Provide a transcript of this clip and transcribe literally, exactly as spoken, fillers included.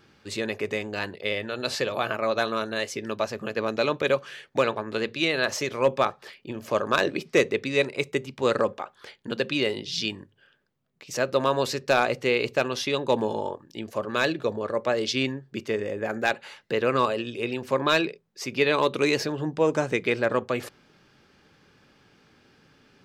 posiciones que tengan, eh, no, no se lo van a rebotar, no van a decir no pases con este pantalón, pero bueno, cuando te piden así ropa informal, ¿viste? Te piden este tipo de ropa, no te piden jean. Quizá tomamos esta, este, esta noción como informal, como ropa de jean, ¿viste? De, de andar, pero no, el, el informal, si quieren otro día hacemos un podcast de qué es la ropa informal.